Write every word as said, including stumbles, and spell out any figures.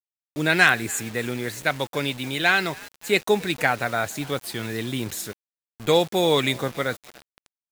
Un'analisi dell'Università Bocconi di Milano si è complicata la situazione dell'I N P S. Dopo l'incorporazione